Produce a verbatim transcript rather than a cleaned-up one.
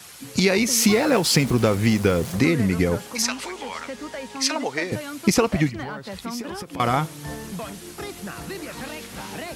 E aí, se ela é o centro da vida dele, Miguel, e se ela for embora? E se ela morrer? E se ela pedir o divórcio? E se ela separar?